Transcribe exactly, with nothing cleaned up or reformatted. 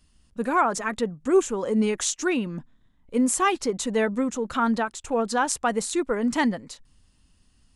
The guards acted brutal in the extreme, incited to their brutal conduct towards us by the superintendent.